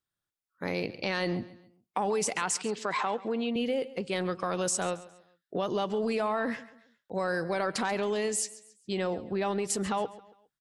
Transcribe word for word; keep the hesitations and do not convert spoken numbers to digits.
right? And always asking for help when you need it, again, regardless of what level we are or what our title is. You know, we all need some help